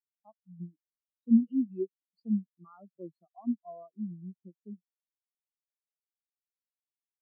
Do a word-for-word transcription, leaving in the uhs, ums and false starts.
offentligt, som hun egentlig ikke sådan meget brød sig om og egentlig lige kunne se